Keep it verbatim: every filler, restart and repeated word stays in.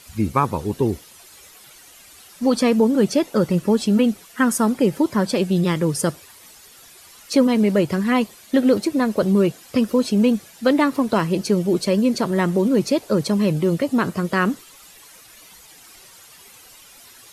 vì va vào ô tô. Vụ cháy bốn người chết ở thành phố Hồ Chí Minh, hàng xóm kể phút tháo chạy vì nhà đổ sập. Chiều ngày mười bảy tháng hai, lực lượng chức năng quận mười, thành phố Hồ Chí Minh vẫn đang phong tỏa hiện trường vụ cháy nghiêm trọng làm bốn người chết ở trong hẻm đường Cách mạng tháng tám.